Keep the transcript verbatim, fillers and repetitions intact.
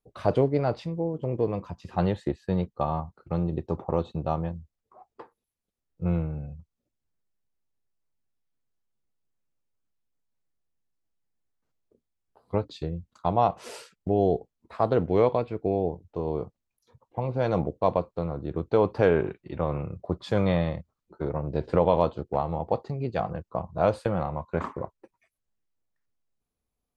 가족이나 친구 정도는 같이 다닐 수 있으니까 그런 일이 또 벌어진다면, 음, 그렇지. 아마 뭐 다들 모여가지고 또 평소에는 못 가봤던 어디 롯데호텔 이런 고층에 그런 데 들어가가지고 아마 버팅기지 않을까. 나였으면 아마 그랬을 것 같아.